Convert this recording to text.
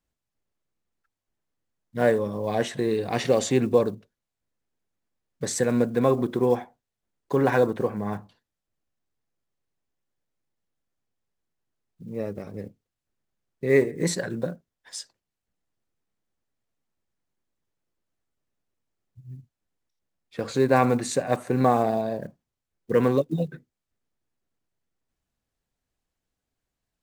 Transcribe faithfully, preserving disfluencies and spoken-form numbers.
ايوه، هو عشري عشري اصيل برضه. بس لما الدماغ بتروح، كل حاجه بتروح معاه. يا ده جامد. ايه، اسال بقى. اسأل. شخصيه احمد السقا في فيلم ابراهيم الابيض.